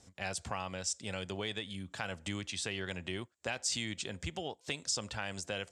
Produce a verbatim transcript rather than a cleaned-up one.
as promised, you know, the way that you kind of do what you say you're going to do, that's huge. And people think sometimes that if